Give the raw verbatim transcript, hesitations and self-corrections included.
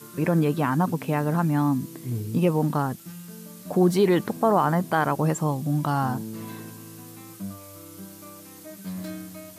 이런 얘기 안 하고 계약을 하면 음. 이게 뭔가 고지를 똑바로 안 했다라고 해서 뭔가